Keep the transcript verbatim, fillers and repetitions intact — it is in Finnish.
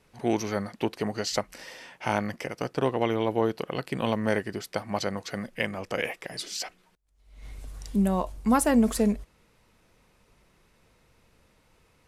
Ruususen tutkimuksessa. Hän kertoi, että ruokavaliolla voi todellakin olla merkitystä masennuksen ennaltaehkäisyssä. No masennuksen